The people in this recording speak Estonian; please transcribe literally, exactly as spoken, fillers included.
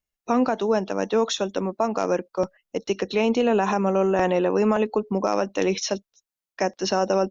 Pangad uuendavad jooksvalt oma pangavõrku, et ikka kliendile lähemal olla ja neile võimalikult mugavalt ja lihtsalt kättesaadavalt